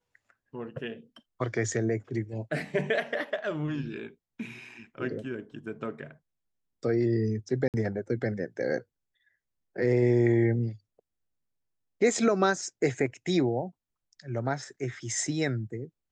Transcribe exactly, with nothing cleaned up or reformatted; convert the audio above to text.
¿Por qué? porque es eléctrico. Muy bien. Sí, Aquí, aquí, te toca. estoy, estoy pendiente, estoy pendiente. A ver. Eh, ¿qué es lo más efectivo, lo más eficiente